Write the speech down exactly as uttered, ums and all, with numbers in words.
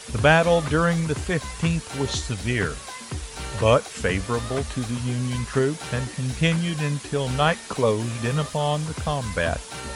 The battle during the fifteenth was severe, but favorable to the Union troops, and continued until night closed in upon the combat.